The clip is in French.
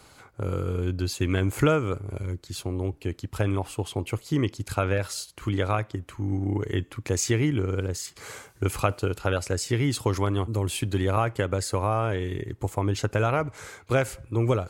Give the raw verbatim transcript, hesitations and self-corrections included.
euh, de ces mêmes fleuves euh, qui sont donc qui prennent leur source en Turquie, mais qui traversent tout l'Irak et tout et toute la Syrie. Le, la, l'Euphrate traverse la Syrie, ils se rejoignent dans le sud de l'Irak, à Bassora, et, et pour former le Châtel arabe. Bref, donc voilà,